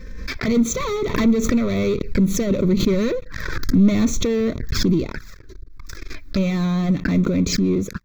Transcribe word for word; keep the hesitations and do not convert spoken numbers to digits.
And instead, I'm just going to write, instead over here, master P D F. And I'm going to use